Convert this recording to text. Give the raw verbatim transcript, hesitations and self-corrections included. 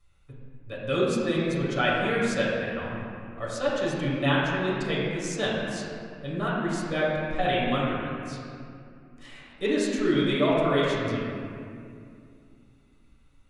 that those things which I here set down are such as do naturally take the sense, and not respect petty wonderments. It is true the alterations of